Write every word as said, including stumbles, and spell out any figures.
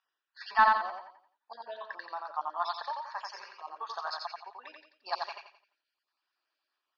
Finalment, un bon clima com el nostre facilita l'ús de l'espai públic i afecta